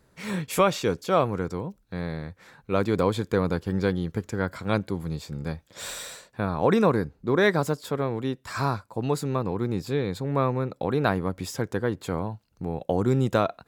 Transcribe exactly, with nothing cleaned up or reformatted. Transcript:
슈아 씨였죠, 아무래도. 예, 라디오 나오실 때마다 굉장히 임팩트가 강한 또 분이신데. 자, 어린 어른. 노래 가사처럼 우리 다 겉모습만 어른이지 속마음은 어린 아이와 비슷할 때가 있죠. 뭐 어른이다,